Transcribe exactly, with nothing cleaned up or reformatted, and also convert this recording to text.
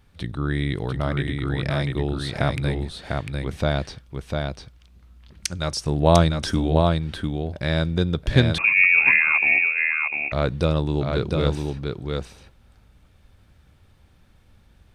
degree or degree ninety degree or angles, degree happening, angles happening with that, with that. And that's the line that's tool, the line tool. And then the pin and, uh, done a little uh, bit done with, a little bit with